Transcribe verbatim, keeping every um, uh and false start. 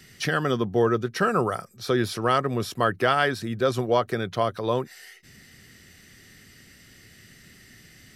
chairman of the board of the Turnaround. So you surround him with smart guys. He doesn't walk in and talk alone.